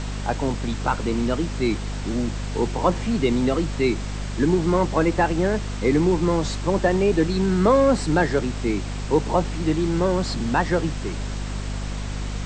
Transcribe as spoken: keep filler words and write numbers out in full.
accompli par des minorités ou au profit des minorités. Le mouvement prolétarien est le mouvement spontané de l'immense majorité, au profit de l'immense majorité.